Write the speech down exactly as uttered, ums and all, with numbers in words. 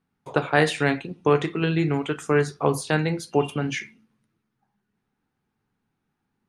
Of the highest ranking, particularly noted for his outstanding sportsmanship.